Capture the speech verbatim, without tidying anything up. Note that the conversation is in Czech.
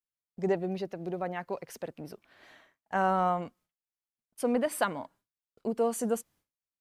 kde vy můžete budovat nějakou expertízu. Um, co mi jde samo, u toho si dost